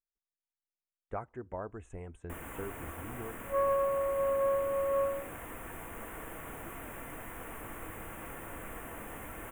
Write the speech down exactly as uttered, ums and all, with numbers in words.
Doctor Barbara Sampson served as New York.